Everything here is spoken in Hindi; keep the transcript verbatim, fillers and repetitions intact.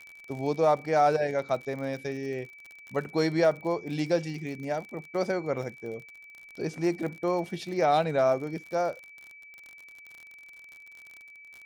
तो वो तो आपके आ जाएगा खाते में से ये, बट कोई भी आपको इलीगल चीज खरीदनी है आप क्रिप्टो से वो कर सकते हो। तो इसलिए क्रिप्टो ऑफिशियली आ नहीं रहा, क्योंकि इसका